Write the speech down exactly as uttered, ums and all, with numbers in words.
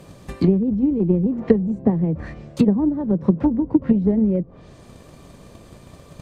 Les ridules et les rides peuvent disparaître. Il rendra votre peau beaucoup plus jeune et être